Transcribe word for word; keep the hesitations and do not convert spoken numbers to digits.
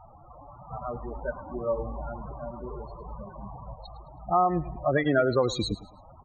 How do you affect your own and, and your Um, I think, you know, there's obviously some